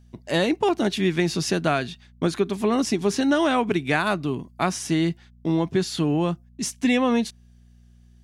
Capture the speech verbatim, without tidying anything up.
É importante viver em sociedade. Mas o que eu tô falando assim, você não é obrigado a ser uma pessoa extremamente